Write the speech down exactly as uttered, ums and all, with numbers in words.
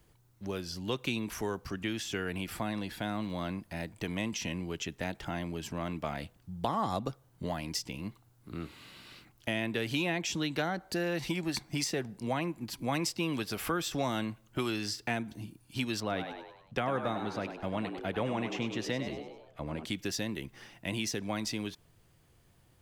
was looking for a producer, and he finally found one at Dimension, which at that time was run by Bob Weinstein. Mm. And uh, he actually got, uh, he was, he said Wein, Weinstein was the first one who was, ab, he was like, Darabont was like, I want to, I don't want to change this ending. I want to keep this ending. And he said Weinstein was